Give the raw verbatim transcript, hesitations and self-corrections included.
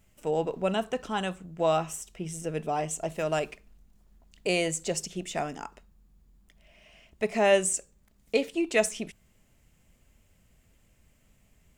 for, but one of the kind of worst pieces of advice I feel like is just to keep showing up. Because if you just keep